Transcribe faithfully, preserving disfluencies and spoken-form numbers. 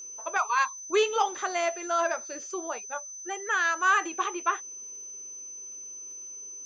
ก็แบบว่าวิ่งลงทะเลไปเลยแบบสวยๆแบบเล่นน้ำอะดีเปล่าดีเปล่า